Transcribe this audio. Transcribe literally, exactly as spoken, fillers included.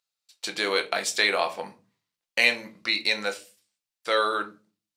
to do it. I stayed off them and be in the third